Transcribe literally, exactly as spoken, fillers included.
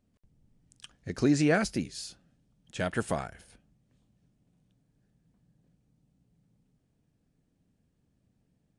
Ecclesiastes chapter five.